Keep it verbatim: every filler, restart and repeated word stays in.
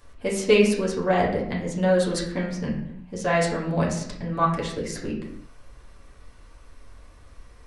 His face was red, and his nose was crimson. His eyes were moist and mawkishly sweet.